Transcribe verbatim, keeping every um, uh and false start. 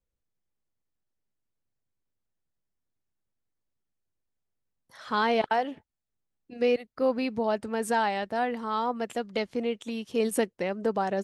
हाँ यार, मेरे को भी बहुत मजा आया था। और हाँ मतलब डेफिनेटली खेल सकते हैं हम दोबारा